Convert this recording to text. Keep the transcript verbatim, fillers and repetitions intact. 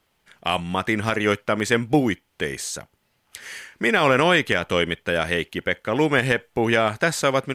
ammatin harjoittamisen puitteissa. Minä olen oikea toimittaja Heikki-Pekka Lumeheppu ja tässä ovat